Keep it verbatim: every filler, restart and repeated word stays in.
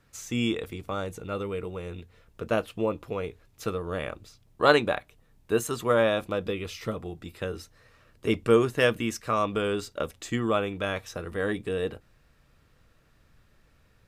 see if he finds another way to win, but that's one point to the Rams. Running back. This is where I have my biggest trouble because they both have these combos of two running backs that are very good.